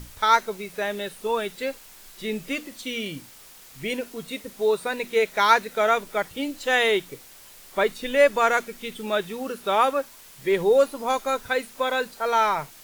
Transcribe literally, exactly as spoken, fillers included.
थाक विषय में सोचि चिंतित छी। बिन उचित पोषण के काज करब कठिन छैक। पछिले बरख किछु मजूर सब बेहोश भऽ कऽ खसि पड़ल छलाह।